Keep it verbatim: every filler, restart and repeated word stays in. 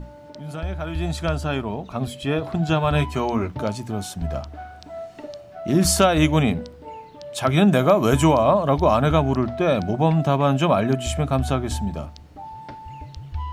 윤상의 가려진 시간 사이로 강수지의 혼자만의 겨울까지 들었습니다. 일사이구 님, 자기는 내가 왜 좋아? 라고 아내가 물을 때 모범 답안 좀 알려주시면 감사하겠습니다.